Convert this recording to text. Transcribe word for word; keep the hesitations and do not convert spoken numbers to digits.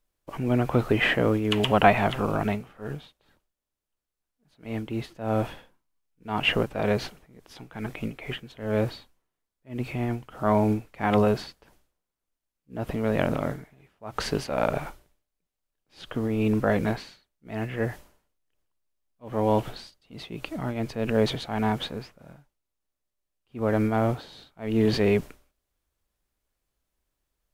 I'm gonna quickly show you what I have running first. Some A M D stuff. Not sure what that is. I think it's some kind of communication service. Bandicam, Chrome, Catalyst. Nothing really out of the ordinary. Flux is a screen brightness manager. Overwolf is TeamSpeak oriented. Razer Synapse is the keyboard and mouse. I use a